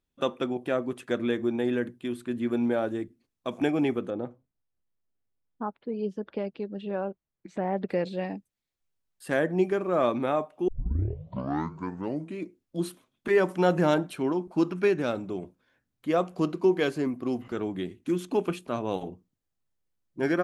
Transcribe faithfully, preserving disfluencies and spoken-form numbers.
तब तक वो क्या कुछ कर ले, कोई नई लड़की उसके जीवन में आ जाए, अपने को नहीं पता ना। आप तो ये सब कह के मुझे और सैड कर रहे हैं। सैड नहीं कर रहा मैं आपको, ये कर रहा हूँ कि उस पे अपना ध्यान छोड़ो, खुद पे ध्यान दो कि आप खुद को कैसे इम्प्रूव करोगे कि उसको पछतावा हो। अगर